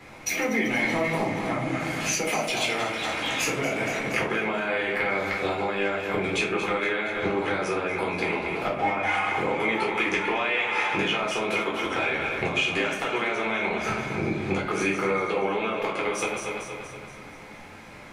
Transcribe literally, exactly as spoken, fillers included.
Bine, oricum, se face ceva, se vede. Problema e că la noi, când încep lucrările, lucrează în continuu. Acum au venit un pic de ploaie, deja s-au întrebat lucrările. Și de asta durează mai mult. Dacă zic că o lună, poate vreau să...